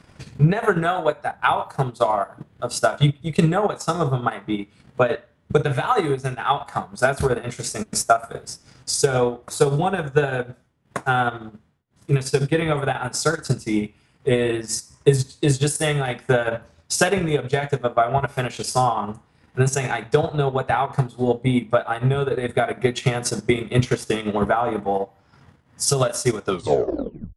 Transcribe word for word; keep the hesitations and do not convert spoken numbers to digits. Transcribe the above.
never know what the outcomes are of stuff. You, you can know what some of them might be, but but the value is in the outcomes. That's where the interesting stuff is. So so one of the, um, you know, so getting over that uncertainty is is is just saying like the setting the objective of I want to finish a song, and then saying I don't know what the outcomes will be, but I know that they've got a good chance of being interesting or valuable. So let's see what those are.